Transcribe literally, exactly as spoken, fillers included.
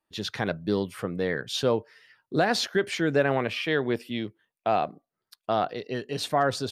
just kind of build from there. So last scripture that I want to share with you, um, uh, as far as this